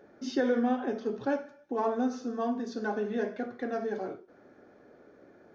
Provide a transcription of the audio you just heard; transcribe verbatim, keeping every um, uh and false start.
Initialement être prête pour un lancement dès son arrivée à Cap Canaveral.